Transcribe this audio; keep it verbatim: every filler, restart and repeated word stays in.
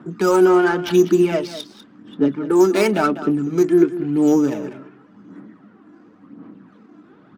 Turn on our G P S so that we don't end up in the middle of nowhere.